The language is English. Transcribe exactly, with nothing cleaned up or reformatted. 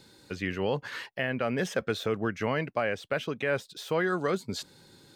as usual. And on this episode, we're joined by a special guest, Sawyer Rosenstein.